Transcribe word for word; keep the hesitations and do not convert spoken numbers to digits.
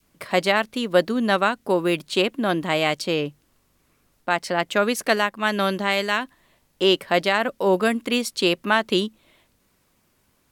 એક હજારથી વધુ નવા કોવિડ ચેપ નોંધાયા છે. પાછલા ચોવીસ કલાકમાં નોંધાયેલા એક હજાર ઓગણત્રીસ ચેપમાંથી